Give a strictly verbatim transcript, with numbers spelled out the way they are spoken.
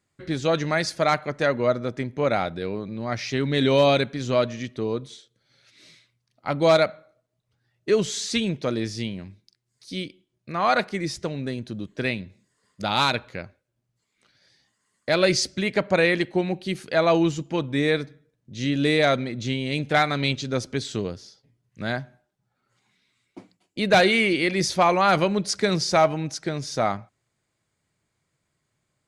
episódio mais fraco até agora da temporada. Eu não achei o melhor episódio de todos. Agora, eu sinto, Alezinho, que na hora que eles estão dentro do trem, da arca, ela explica para ele como que ela usa o poder de ler, a, de entrar na mente das pessoas, né? E daí eles falam, ah, vamos descansar, vamos descansar.